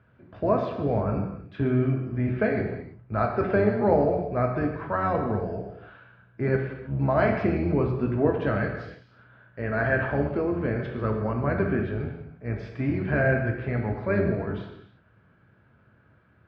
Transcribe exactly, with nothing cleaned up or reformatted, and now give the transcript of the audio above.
plus one to the fame. Not the fame roll, not the crowd roll. If my team was the Dwarf Giants, and I had home field advantage because I won my division, and Steve had the Campbell Claymores,